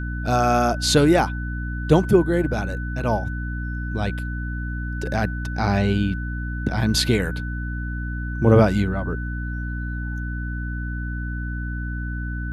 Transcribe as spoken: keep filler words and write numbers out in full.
Uh, so yeah, don't feel great about it at all. Like, I, I, I'm scared. What about you, Robert?